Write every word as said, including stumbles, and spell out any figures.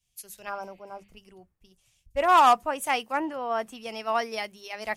suonavano con altri gruppi. Però poi sai, quando ti viene voglia di avere a